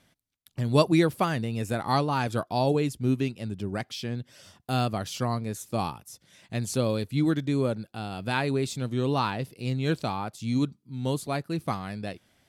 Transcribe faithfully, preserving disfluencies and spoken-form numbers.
And what we are finding is that our lives are always moving in the direction of our strongest thoughts. And so if you were to do an uh, evaluation of your life and your thoughts, you would most likely find that